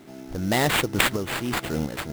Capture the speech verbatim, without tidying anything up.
The mass of the slow sea stream is